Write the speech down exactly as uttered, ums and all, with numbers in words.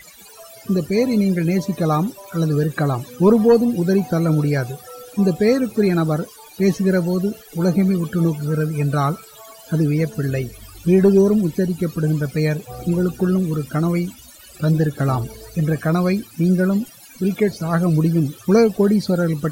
இந்த பெயரை நீங்கள் நேசிக்கலாம் அல்லது வெறுக்கலாம், ஒருபோதும் உதறி தள்ள முடியாது. இந்த பெயருக்குரிய நபர் பேசுகிற போது உலகமே உற்று நோக்குகிறது என்றால் அது வியப்பில்லை. வீடுதோறும் உச்சரிக்கப்படுகின்ற பெயர் உங்களுக்குள்ளும் ஒரு கனவை தந்திருக்கலாம். என்ற கனவை நீங்களும் பில்கேட்ஸ் ஆக முடியும், உலக கோடீஸ்வரர்கள்